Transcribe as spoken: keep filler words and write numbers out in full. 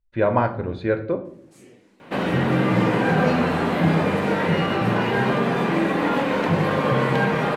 fui a macro, ¿cierto?